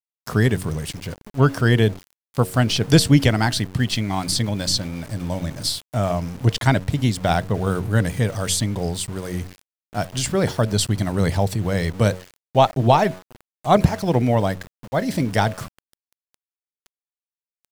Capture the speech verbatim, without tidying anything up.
creative relationship. We're created for friendship. This weekend, I'm actually preaching on singleness and, and loneliness, um, which kind of piggies back, but we're, we're going to hit our singles really, uh, just really hard this week in a really healthy way. But why, why unpack a little more, like, why do you think God